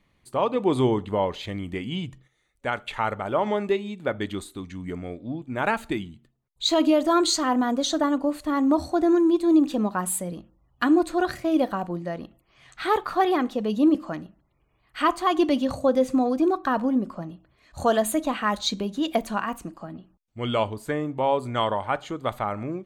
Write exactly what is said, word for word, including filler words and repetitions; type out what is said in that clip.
استاد بزرگوار شنیده اید در کربلا مانده اید و به جستجوی موعود نرفته اید. شاگردام شرمنده شدن و گفتن ما خودمون میدونیم که مقصریم، اما تو رو خیلی قبول داریم. هر کاری هم که بگی میکنیم. حتی اگه بگی خودت موعودی ما قبول میکنیم. خلاصه که هر چی بگی اطاعت میکنیم. ملا حسین باز ناراحت شد و فرمود